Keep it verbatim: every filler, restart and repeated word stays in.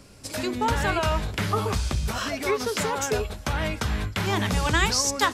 You pose, hello. Oh, you're so sexy. Yeah, and I mean, when I stuff